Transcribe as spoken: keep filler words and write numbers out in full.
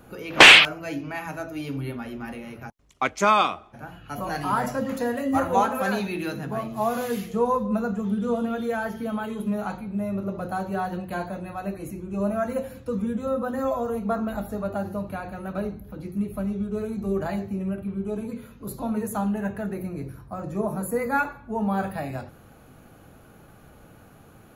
तो एक हाथ मारूंगा, मैं हाथा तो ये मुझे मारी मारेगा एक हाथ। अच्छा, तो आज का जो चैलेंज है बहुत फनी वीडियो थे भाई, और जो मतलब जो वीडियो होने वाली है आज की हमारी, उसमें आकिब ने मतलब बता दिया आज हम क्या करने वाले, कैसी वीडियो होने वाली है। तो वीडियो में बने, और एक बार मैं आपसे बता देता हूँ क्या करना है भाई। जितनी फनी वीडियो रहेगी, दो ढाई तीन मिनट की वीडियो रहेगी, उसको हम मेरे सामने रखकर देखेंगे, और जो हंसेगा वो मार खाएगा।